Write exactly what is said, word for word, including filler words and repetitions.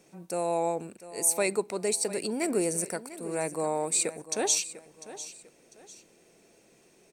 do swojego podejścia do innego języka, którego się uczysz.